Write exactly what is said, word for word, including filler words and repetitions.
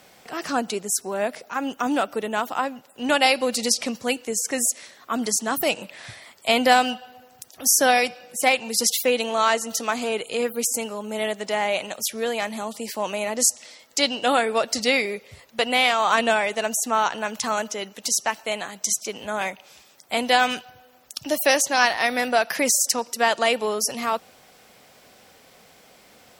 I can't do this work. I'm I'm not good enough. I'm not able to just complete this because I'm just nothing. And um, so Satan was just feeding lies into my head every single minute of the day, and it was really unhealthy for me. And I just didn't know what to do. But now I know that I'm smart and I'm talented. But just back then, I just didn't know. And um, the first night, I remember Chris talked about labels and how